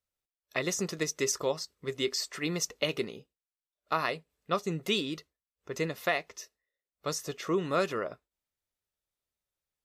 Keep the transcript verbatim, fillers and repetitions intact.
I listened to this discourse with the extremest agony. I, not in deed, but in effect, was the true murderer.